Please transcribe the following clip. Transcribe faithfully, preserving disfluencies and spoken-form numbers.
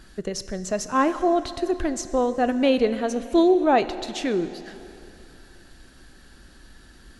For this, princess, I hold to the principle that a maiden has a full right to choose.